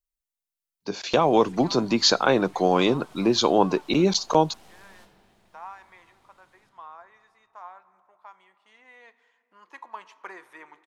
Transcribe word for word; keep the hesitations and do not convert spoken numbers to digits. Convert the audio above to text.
De fjouwer bûtendykse einekooien lizze oan de eastkant